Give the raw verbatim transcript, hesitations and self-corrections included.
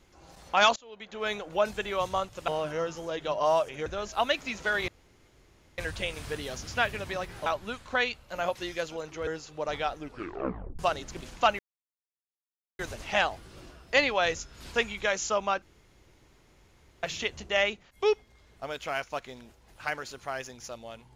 I also will be doing one video a month about, oh, here's a Lego, oh, here those. I'll make these very entertaining videos. It's not going to be like about Loot Crate, and I hope that you guys will enjoy here's what I got Loot Crate. Funny. It's going to be funnier than hell. Anyways, thank you guys so much. Shit today. Boop. I'm going to try a fucking Heimer surprising someone.